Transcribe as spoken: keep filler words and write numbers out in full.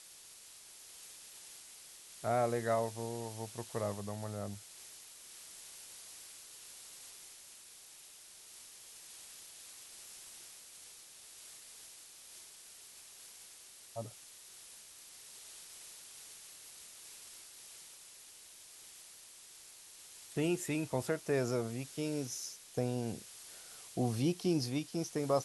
Ah, legal, vou, vou procurar, vou dar uma olhada. Cara, sim, sim, com certeza. Vikings tem. O Vikings, Vikings tem bastante.